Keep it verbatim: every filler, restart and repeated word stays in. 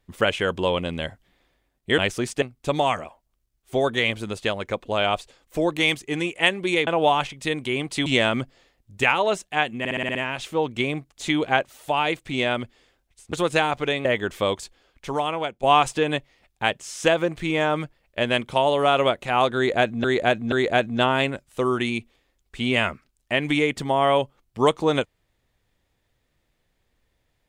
Fresh air blowing in there. You're nicely staying tomorrow. Four games in the Stanley Cup playoffs. Four games in the N B A. Washington, game two p.m. Dallas at Nashville, game two at five p.m. That's what's happening. Staggered, folks. Toronto at Boston at seven p.m. and then Colorado at Calgary at at at nine thirty p.m. N B A tomorrow. Brooklyn at